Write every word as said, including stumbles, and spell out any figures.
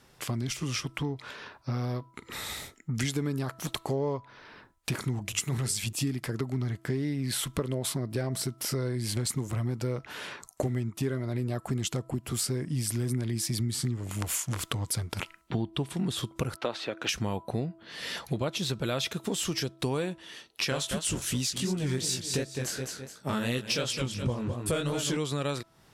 това нещо, защото а, виждаме някакво такова технологично развитие или как да го нарека и супер много се надявам след известно време да коментираме, нали, някои неща, които са излезнали и са измислени в, в, в, в този център. Поотупваме се от прахта сякаш малко, обаче забеляваш какво се случва. Той е част от Софийски университет, а не е част от БАН. Това е много сериозна разлика.